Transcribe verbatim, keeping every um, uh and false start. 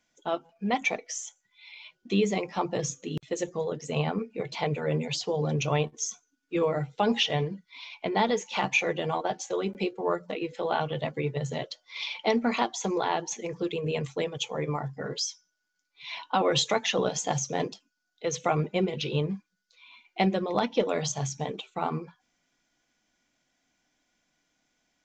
of metrics. These encompass the physical exam, your tender and your swollen joints, your function, and that is captured in all that silly paperwork that you fill out at every visit, and perhaps some labs, including the inflammatory markers. Our structural assessment is from imaging, and the molecular assessment from